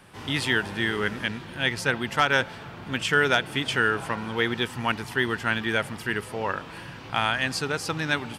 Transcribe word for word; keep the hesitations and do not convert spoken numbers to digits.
easier to do. And, and like I said, we try to mature that feature from the way we did from one to three. We're trying to do that from three to four. Uh, and so that's something that